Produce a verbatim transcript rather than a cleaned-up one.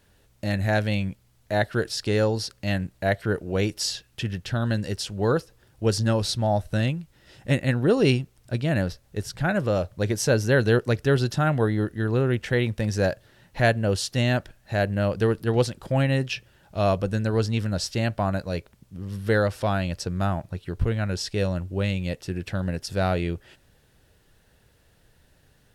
and having accurate scales and accurate weights to determine its worth was no small thing. And and really, again, it was, it's kind of a, like it says there, there like there's a time where you're you're literally trading things that had no stamp, had no, there there wasn't coinage, uh, but then there wasn't even a stamp on it, like verifying its amount. Like you're putting on a scale and weighing it to determine its value.